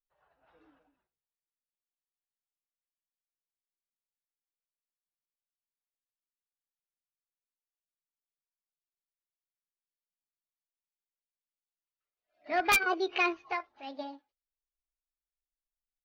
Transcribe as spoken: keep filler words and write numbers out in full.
Nobody can stop reggae.